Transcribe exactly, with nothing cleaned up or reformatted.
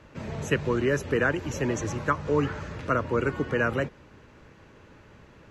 se podría esperar y se necesita hoy para poder recuperar la